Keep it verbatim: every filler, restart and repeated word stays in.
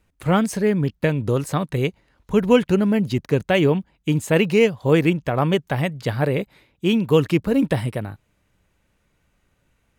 France ᱨᱮ ᱢᱤᱫᱴᱟᱝ ᱫᱚᱞ ᱥᱟᱶᱛᱮ ᱯᱷᱩᱴᱵᱚᱞ ᱴᱩᱨᱱᱟᱢᱮᱱᱴ ᱡᱤᱛᱠᱟᱹᱨ ᱛᱟᱭᱚᱢ ᱤᱧ ᱥᱟᱹᱨᱤᱜᱮ ᱦᱚᱭ ᱨᱮᱧ ᱛᱟᱲᱟᱢᱮᱫ ᱛᱟᱦᱮᱸᱫ ᱡᱟᱦᱟᱸᱨᱮ ᱤᱧ ᱜᱳᱞᱠᱤᱯᱟᱨᱤᱧ ᱛᱟᱦᱮᱸ ᱠᱟᱱᱟ ᱾